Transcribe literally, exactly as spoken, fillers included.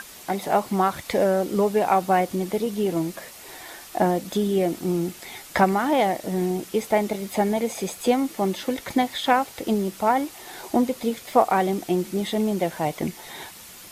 als auch macht äh, Lobbyarbeit mit der Regierung. Äh, die äh, Kamaya äh, ist ein traditionelles System von Schuldknechtschaft in Nepal und betrifft vor allem ethnische Minderheiten.